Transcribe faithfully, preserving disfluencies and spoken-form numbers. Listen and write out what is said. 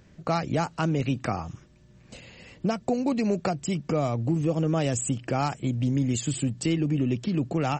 ya Amerika. Na Congo démocratique, gouvernement ya Sika et bimi les sous-souté lobi loleki lokola